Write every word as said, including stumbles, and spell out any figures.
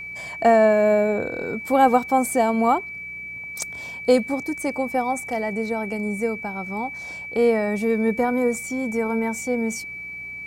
euh, pour avoir pensé à moi et pour toutes ces conférences qu'elle a déjà organisées auparavant. Et euh, je me permets aussi de remercier monsieur